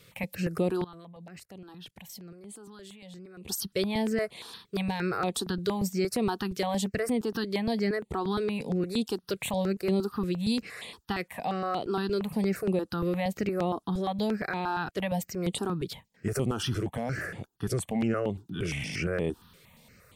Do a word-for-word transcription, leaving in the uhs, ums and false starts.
akože gorila alebo bašternák, že proste no mne sa zle žije, že nemám proste peniaze, nemám čo dať dolu s deťom a tak ďalej, že presne tieto dennodenné problémy u ľudí, keď to človek jednoducho vidí, tak no jednoducho nefunguje to vo viacerých ohľadoch a treba s tým niečo robiť. Je to v našich rukách. Keď som spomínal, že